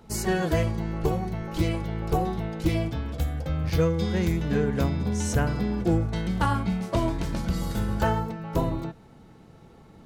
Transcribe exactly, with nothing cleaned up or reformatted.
Serais pompier, pompier, j'aurais une lance à eau.